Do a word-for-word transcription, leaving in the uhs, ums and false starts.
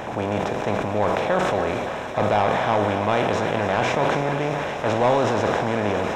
We need to think more carefully about how we might, as an international community, as well as as a community of